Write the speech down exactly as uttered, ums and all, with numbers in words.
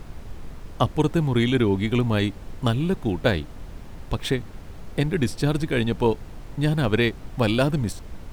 അപ്പുറത്തെ മുറിയിലെ രോഗികളുമായി നല്ല കൂട്ടായി, പക്ഷേ എന്റെ ഡിസ്ചാർജ് കഴിഞ്ഞപ്പോ ഞാൻ അവരെ വല്ലാതെ മിസ്